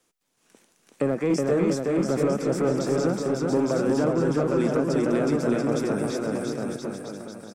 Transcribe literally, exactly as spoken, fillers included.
En aquells temps, la flota francesa bombardejà algunes localitats italianes de la costa est.